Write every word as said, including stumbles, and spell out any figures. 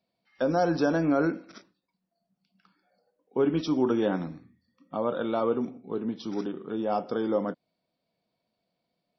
എന്നാൽ ജനങ്ങൾ ഒരുമിച്ചു കൂടുകയാണ്. അവർ എല്ലാവരും ഒരുമിച്ചുകൂടി ഒരു യാത്രയിലോ